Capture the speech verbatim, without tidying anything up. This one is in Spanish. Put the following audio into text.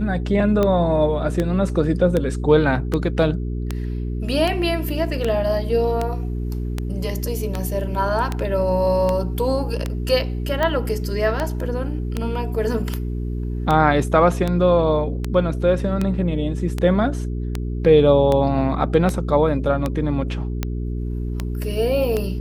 Aquí ando haciendo unas cositas de la escuela. ¿Tú qué tal? Bien, bien, fíjate que la verdad yo ya estoy sin hacer nada, pero tú, ¿qué, qué era lo que estudiabas? Perdón, no me acuerdo. Ah, estaba haciendo, bueno, estoy haciendo una ingeniería en sistemas, pero apenas acabo de entrar, no tiene mucho. Ok.